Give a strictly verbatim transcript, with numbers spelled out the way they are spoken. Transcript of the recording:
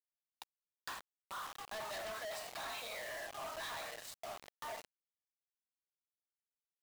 I've never pressed my hair on the highest.